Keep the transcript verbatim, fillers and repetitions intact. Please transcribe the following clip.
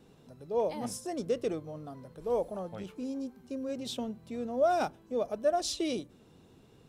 だけど、まあ、すでに出てるもんなんだけど、このディフィニティブエディションっていうのは要は新しい